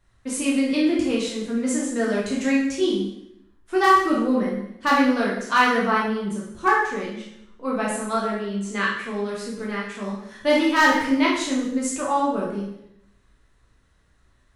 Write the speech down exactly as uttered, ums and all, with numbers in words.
received an invitation from Missus Miller to drink tea, for that good woman, having learnt either by means of Partridge, or by some other means natural or supernatural, that he had a connection with Mister Allworthy,